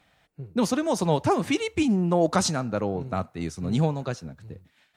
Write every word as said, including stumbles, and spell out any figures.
うん、でもそれもその多分フィリピンのお菓子なんだろうなっていう、その日本のお菓子じゃなくて、